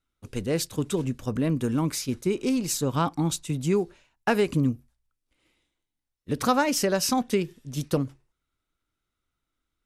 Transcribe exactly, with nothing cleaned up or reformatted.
pédestre autour du problème de l'anxiété et il sera en studio avec nous. Le travail, c'est la santé, dit-on.